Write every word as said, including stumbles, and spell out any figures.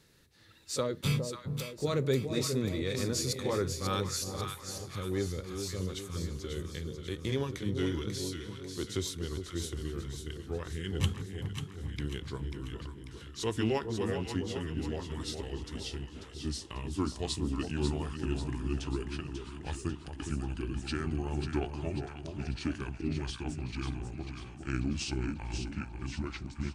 So, so quite a big lesson there, and this is quite advanced. However, it's so much fun to do, and anyone can do this, but just a matter of perseverance. Right-handed, and doing it drum gear. So if you like the way I'm teaching and you like my style of teaching, it's uh, very possible that you and I can have a bit of an interaction. I think if you want to go to jamlarama dot com, you can check out all my stuff on Jamlarama, and also um, get interaction with me.